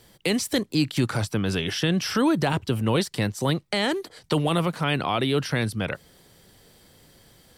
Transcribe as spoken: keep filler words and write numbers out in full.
instant E Q customization, true adaptive noise canceling, and the one-of-a-kind audio transmitter.